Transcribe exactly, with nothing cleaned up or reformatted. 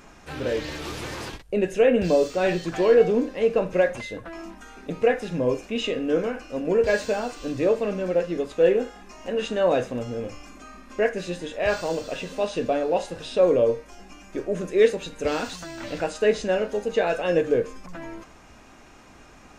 break. In de training mode kan je de tutorial doen en je kan practicen. In practice mode kies je een nummer, een moeilijkheidsgraad, een deel van het nummer dat je wilt spelen en de snelheid van het nummer. Practice is dus erg handig als je vastzit bij een lastige solo. Je oefent eerst op zijn traagst en gaat steeds sneller tot het je uiteindelijk lukt.